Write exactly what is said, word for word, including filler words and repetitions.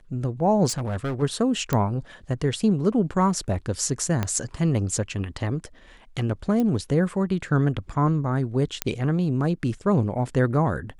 The walls, however, were so strong that there seemed little prospect of success attending such an attempt, and a plan was therefore determined upon by which the enemy might be thrown off their guard.